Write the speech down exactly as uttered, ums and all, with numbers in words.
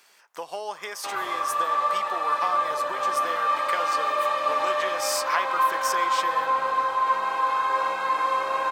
The whole history is that people were hung as witches there because of religious hyperfixation